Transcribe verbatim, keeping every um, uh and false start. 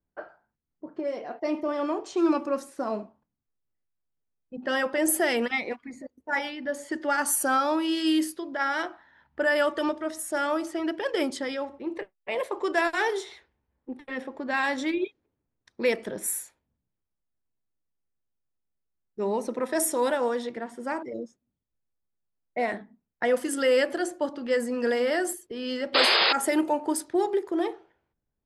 Porque até então eu não tinha uma profissão. Então eu pensei, né? Eu preciso sair dessa situação e estudar para eu ter uma profissão e ser independente. Aí eu entrei na faculdade, entrei na faculdade letras. Eu sou professora hoje, graças a Deus. É. Aí eu fiz letras, português e inglês, e depois passei no concurso público, né?